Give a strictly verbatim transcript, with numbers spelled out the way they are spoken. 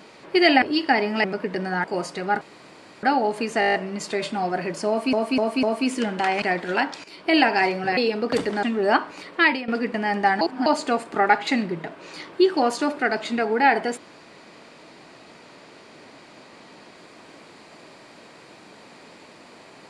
ഇതെല്ലാം ഈ കാര്യങ്ങൾ കിട്ടുന്നതാണ് cost. Work office administration overheads, office ഓഫീസിലുണ്ടായിട്ടുള്ള എല്ലാ കാര്യങ്ങളും ആഡ് ചെയ്യുമ്പോൾ കിട്ടുന്ന വിടുക. ആഡ് ചെയ്യുമ്പോൾ കിട്ടുന്നത് എന്താണ്? കോസ്റ്റ് ഓഫ് പ്രൊഡക്ഷൻ കിട്ടും. ഈ കോസ്റ്റ് ഓഫ് പ്രൊഡക്ഷന്റെ കൂടെ അടുത്ത